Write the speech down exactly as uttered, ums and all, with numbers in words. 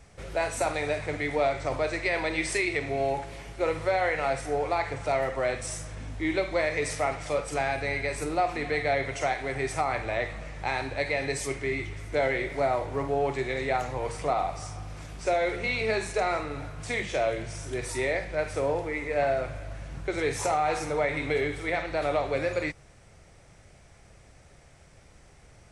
That's something that can be worked on. But again, when you see him walk, he's got a very nice walk, like a thoroughbred's. You look where his front foot's landing, he gets a lovely big overtrack with his hind leg, and again, this would be very well rewarded in a young horse class. So he has done two shows this year, that's all. We, uh, because of his size and the way he moves, we haven't done a lot with him, but he's